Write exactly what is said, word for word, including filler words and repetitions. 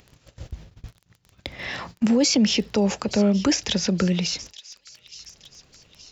восемь хитов которые быстро забылись